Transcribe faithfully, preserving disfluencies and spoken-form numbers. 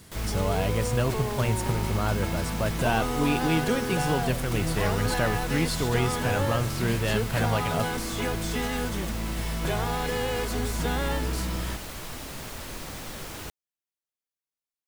So uh, I guess no complaints coming from either of us. But uh, we, we're doing things a little differently today. We're going to start with three stories, kind of run through them, kind of like an up...